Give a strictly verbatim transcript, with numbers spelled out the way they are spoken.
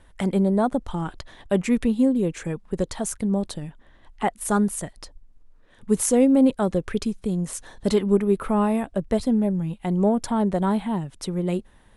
and in another part a drooping heliotrope with a Tuscan motto, "At sunset," with so many other pretty things that it would require a better memory and more time than I have to relate.